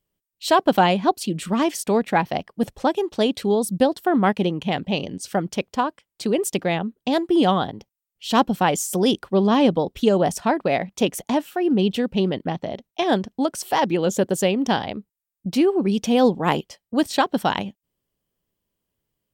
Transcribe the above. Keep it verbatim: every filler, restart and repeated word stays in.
Shopify helps you drive store traffic with plug-and-play tools built for marketing campaigns from TikTok to Instagram and beyond. Shopify's sleek, reliable P O S hardware takes every major payment method and looks fabulous at the same time. Do retail right with Shopify.